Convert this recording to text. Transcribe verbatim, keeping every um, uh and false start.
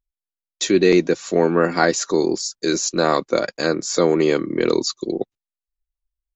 Today the former high school is now the Ansonia Middle School.